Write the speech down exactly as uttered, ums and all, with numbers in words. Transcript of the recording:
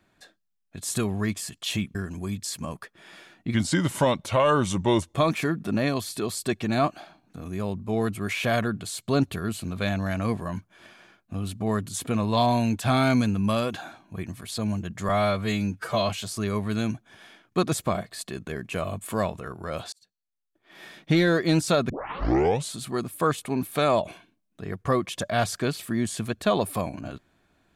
It still reeks of cheap beer and weed smoke. You can see the front tires are both punctured, the nails still sticking out, though the old boards were shattered to splinters when the van ran over them. Those boards had spent a long time in the mud, waiting for someone to drive in cautiously over them, but the spikes did their job for all their rust. Here, inside the house, is where the first one fell. They approached to ask us for use of a telephone.